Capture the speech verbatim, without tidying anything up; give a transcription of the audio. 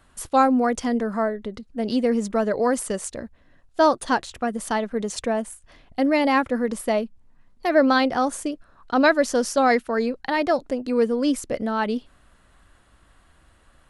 far more tender-hearted than either his brother or sister, felt touched by the sight of her distress, and ran after her to say, "Never mind, Elsie. I'm ever so sorry for you, and I don't think you were the least bit naughty."